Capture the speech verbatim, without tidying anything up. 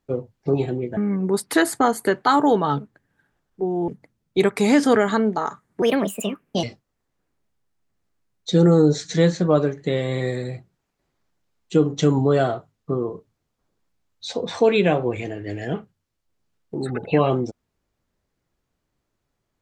어, 동의합니다. 음, 뭐 스트레스 받았을 때 따로 막, 뭐, 이렇게 해소를 한다. 뭐 이런 거 있으세요? 예. 저는 스트레스 받을 때 좀, 좀 뭐야, 그, 소, 소리라고 해야 되나요? 뭐, 고함도,